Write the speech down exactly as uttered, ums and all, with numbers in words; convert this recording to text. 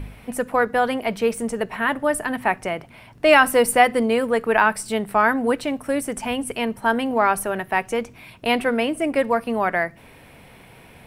Support building adjacent to the pad was unaffected. They also said the new liquid oxygen farm, which includes the tanks and plumbing, were also unaffected and remains in good working order.